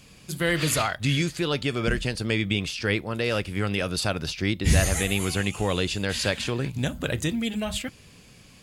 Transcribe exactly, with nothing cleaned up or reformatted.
It's very bizarre. Do you feel like you have a better chance of maybe being straight one day? Like if you're on the other side of the street, did that have any, was there any correlation there sexually? No, but I did meet in Australia.